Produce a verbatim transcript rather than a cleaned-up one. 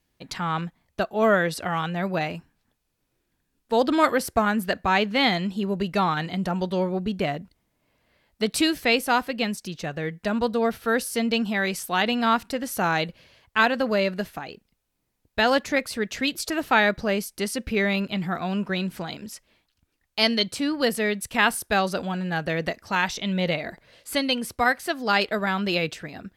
Tom, the Aurors are on their way. Voldemort responds that by then he will be gone and Dumbledore will be dead. The two face off against each other, Dumbledore first sending Harry sliding off to the side, out of the way of the fight. Bellatrix retreats to the fireplace, disappearing in her own green flames. And the two wizards cast spells at one another that clash in midair, sending sparks of light around the atrium.